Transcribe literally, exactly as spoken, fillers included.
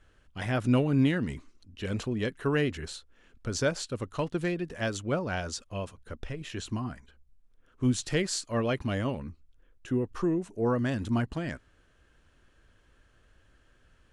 I have no one near me, gentle yet courageous, possessed of a cultivated as well as of capacious mind, whose tastes are like my own, to approve or amend my plan.